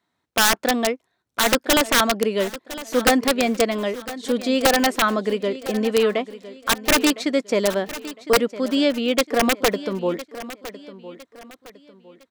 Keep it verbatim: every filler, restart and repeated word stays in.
പാത്രങ്ങൾ, അടുക്കള സാമഗ്രികൾ, സുഗന്ധവ്യഞ്ജനങ്ങൾ, ശുചീകരണ സാമഗ്രികൾ എന്നിവയുടെ അപ്രതീക്ഷിത ചെലവ് ഒരു പുതിയ വീട് ക്രമപ്പെടുത്തുമ്പോൾ